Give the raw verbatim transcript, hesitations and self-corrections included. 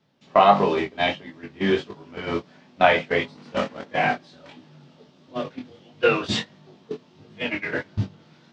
properly, you can actually reduce or remove nitrates and stuff like that. So a lot of people will dose vinegar.